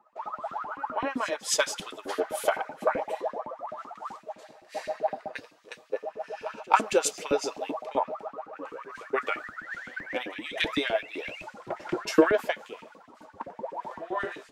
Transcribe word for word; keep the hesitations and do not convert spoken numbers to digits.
Why am I obsessed with the word fat, Frank? I'm just pleasantly plump. We're done. Anyway, you get the idea. Terrific game.